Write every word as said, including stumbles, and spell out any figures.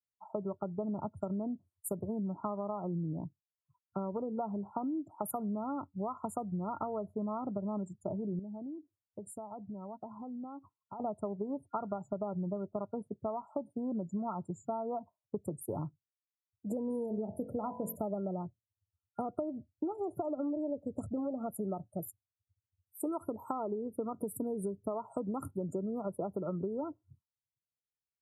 وقدمنا أكثر من سبعين محاضرة علمية. آه ولله الحمد حصلنا وحصدنا أول ثمار برنامج التأهيل المهني، ساعدنا وأهلنا على توظيف أربع شباب من ذوي الطرفين التوحد في مجموعة الشايع في التجزئة. جميل، يعطيك العافية أستاذة ملاك. آه طيب، ما هي الفئة العمرية التي تخدمونها في المركز؟ في الوقت الحالي في مركز تميز التوحد نخدم جميع الفئات العمرية